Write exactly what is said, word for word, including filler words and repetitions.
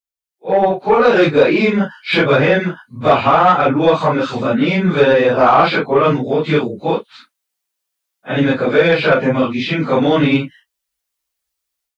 או כל הרגעים שבהם בהה על לוח המכוונים וראה שכל הנורות ירוקות? אני מקווה שאתם מרגישים כמוני